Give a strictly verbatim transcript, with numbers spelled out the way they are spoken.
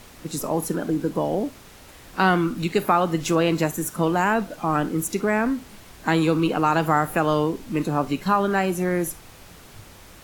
which is ultimately the goal. Um, you can follow the Joy and Justice Collab on Instagram, and you'll meet a lot of our fellow mental health decolonizers.